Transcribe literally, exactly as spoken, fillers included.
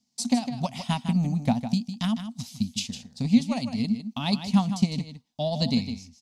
Let's look at what happened when we got the apple feature. So here's what I did. I counted all the days.